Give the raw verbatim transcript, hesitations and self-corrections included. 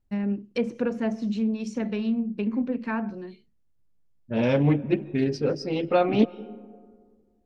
Esse processo de início é bem, bem complicado, né? É muito difícil. Assim, para mim,